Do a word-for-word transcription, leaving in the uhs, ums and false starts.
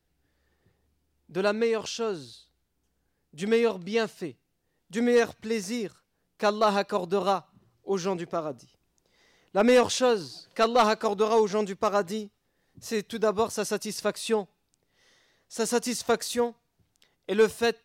de la meilleure chose, du meilleur bienfait, du meilleur plaisir qu'Allah accordera aux gens du paradis. La meilleure chose qu'Allah accordera aux gens du paradis, c'est tout d'abord sa satisfaction. Sa satisfaction est le fait